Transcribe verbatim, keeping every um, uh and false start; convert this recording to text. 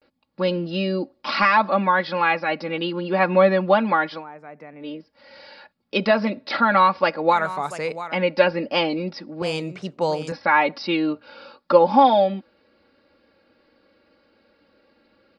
when you have a marginalized identity, when you have more than one marginalized identities, it doesn't turn off like a water faucet, like a water- and it doesn't end when people when- decide to go home.